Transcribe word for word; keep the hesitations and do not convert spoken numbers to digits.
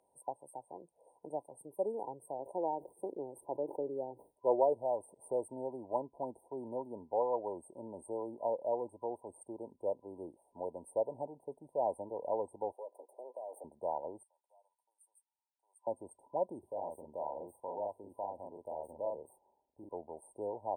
special session in Jefferson City. I'm Sarah Kellogg, Saint Louis Public Radio. The White House says nearly one point three million borrowers in Missouri are eligible for student debt relief. More than seven hundred fifty thousand are eligible for up to ten thousand dollars, as much as twenty thousand dollars for roughly five hundred thousand others. People will still have